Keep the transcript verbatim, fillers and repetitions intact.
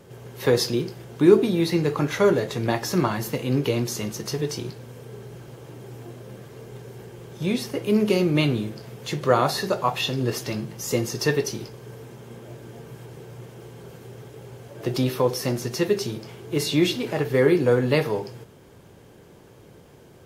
Firstly, we will be using the controller to maximize the in-game sensitivity. Use the in-game menu to browse to the option listing Sensitivity. The default sensitivity is usually at a very low level,